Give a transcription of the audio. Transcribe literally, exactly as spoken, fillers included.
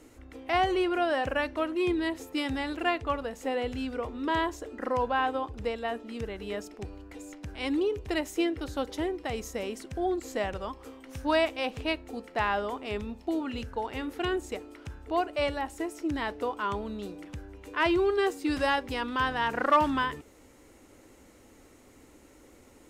El libro de récord Guinness tiene el récord de ser el libro más robado de las librerías públicas. En mil trescientos ochenta y seis, un cerdo fue ejecutado en público en Francia por el asesinato a un niño. Hay una ciudad llamada Roma